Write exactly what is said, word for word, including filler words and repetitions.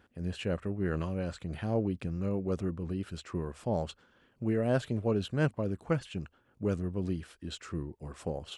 In this chapter, we are not asking how we can know whether a belief is true or false. We are asking what is meant by the question whether a belief is true or false.